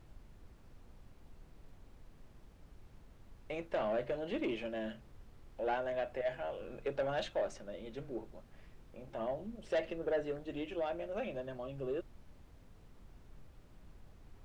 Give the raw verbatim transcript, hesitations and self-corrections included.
Então, é que eu não dirijo, né? Lá na Inglaterra, eu tava na Escócia, né? Em Edimburgo. Então, se aqui no Brasil eu não dirijo, lá menos ainda, né? Mão inglesa.